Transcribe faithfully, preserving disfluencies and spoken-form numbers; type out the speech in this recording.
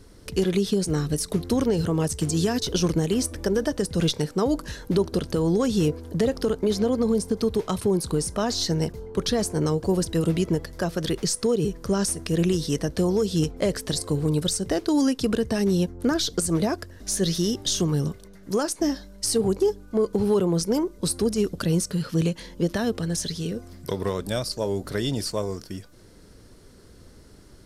І релігієзнавець, культурний громадський діяч, журналіст, кандидат історичних наук, доктор теології, директор Міжнародного інституту Афонської спадщини, почесний науковий співробітник кафедри історії, класики, релігії та теології Екстерського університету у Великій Британії, наш земляк Сергій Шумило. Власне, сьогодні ми говоримо з ним у студії Української хвилі. Вітаю, пане Сергію. Доброго дня, слава Україні, слава Литві.